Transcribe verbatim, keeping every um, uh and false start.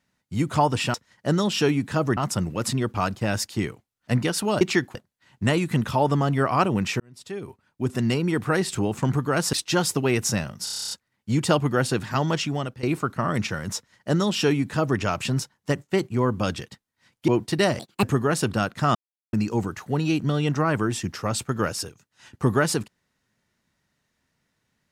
You call the shots, and they'll show you coverage on what's in your podcast queue. And guess what? It's your quit. Now you can call them on your auto insurance too with the Name Your Price tool from Progressive. It's just the way it sounds. You tell Progressive how much you want to pay for car insurance, and they'll show you coverage options that fit your budget. Get a quote today at Progressive dot com. The over twenty-eight million drivers who trust Progressive. Progressive.